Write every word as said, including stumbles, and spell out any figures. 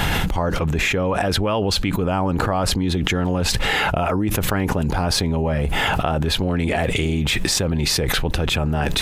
part of the show as well. We'll speak with Alan Cross, music journalist. Uh, Aretha Franklin passing away uh, this morning at age seventy-six. We'll touch on that too.